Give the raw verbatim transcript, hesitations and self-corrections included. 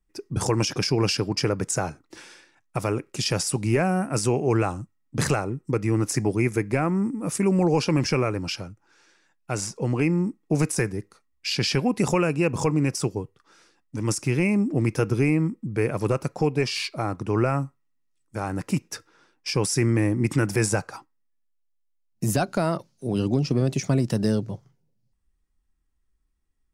בכל מה שקשור לשירות שלה בצה"ל. אבל כשהסוגיה הזו עולה, בכלל, בדיון הציבורי, וגם אפילו מול ראש הממשלה למשל, אז אומרים, ובצדק, ששירות יכול להגיע בכל מיני צורות, ומזכירים ומתהדרים בעבודת הקודש הגדולה והענקית שעושים מתנדבי זק"א. זק"א הוא ארגון שבאמת יש מה להתהדר בו.